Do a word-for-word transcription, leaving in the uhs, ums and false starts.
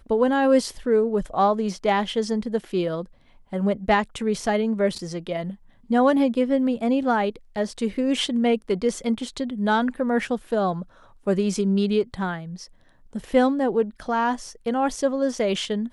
But when I was through with all these dashes into the field, and went back to reciting verses again, no one had given me any light as to who should make the disinterested, non-commercial film for these immediate times, the film that would class in our civilization